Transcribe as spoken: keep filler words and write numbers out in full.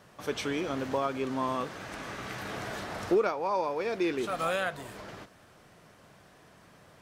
For three on the Bargill Mall. Who that? Wow, wow, where you dealing? Shadow, where you dealing?